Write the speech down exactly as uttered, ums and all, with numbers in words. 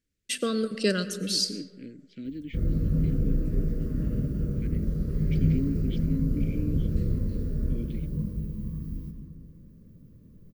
Düşmanlık yaratmış. Evet, evet, sadece düşmanlık değil bu. Hani çocuğu hırslandırır, öldü.